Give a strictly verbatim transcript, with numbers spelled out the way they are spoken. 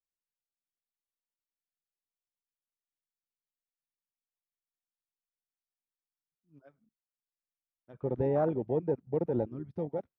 Me acordé de algo, Border, Borderlands, ¿no lo he visto jugar?